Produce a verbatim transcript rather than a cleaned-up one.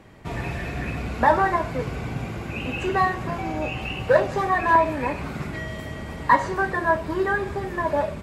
まもなく一番線に電車が参ります。足元の黄色い線まで